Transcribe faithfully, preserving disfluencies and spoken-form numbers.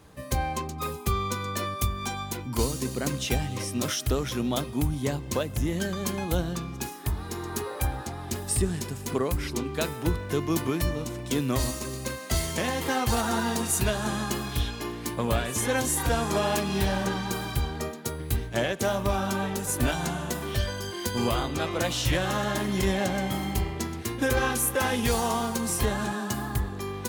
Годы промчались, но что же могу я поделать? Все это в прошлом, как будто бы было в кино. Это вальс наш, вальс расставания. Это вальс наш, вам на прощание. Расстаемся,